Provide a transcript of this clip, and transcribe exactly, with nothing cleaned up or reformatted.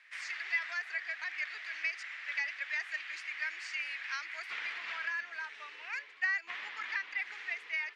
Și dumneavoastră că am pierdut un meci pe care trebuia să-l câștigăm și am fost un pic cu moralul la pământ, dar mă bucur că am trecut peste